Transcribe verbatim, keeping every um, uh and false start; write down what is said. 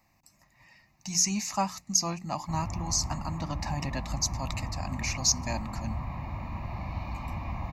Die Seefrachten sollten auch nahtlos an andere Teile der Transportkette angeschlossen werden können.